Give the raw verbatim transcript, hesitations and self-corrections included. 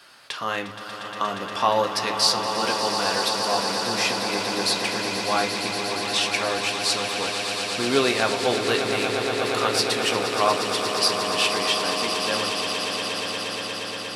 time on the politics, some political matters involving who should be a U S attorney, why people were discharged, and so forth. We really have a whole litany of constitutional problems with this administration. I think the Democrats